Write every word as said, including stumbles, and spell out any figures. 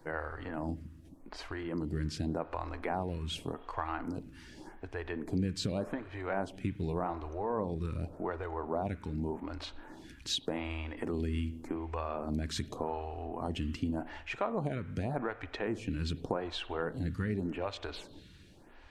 where, you know, three immigrants end up on the gallows for a crime that, that they didn't commit. So I think if you ask people around the world uh, where there were radical movements, Spain, Italy, Cuba, Mexico, Argentina, Chicago had a bad reputation as a place where, in a great injustice,